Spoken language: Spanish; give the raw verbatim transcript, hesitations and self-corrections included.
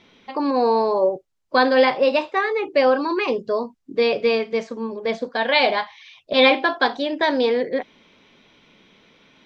como cuando la, ella estaba en el peor momento de, de, de su, de su carrera, era el papá quien también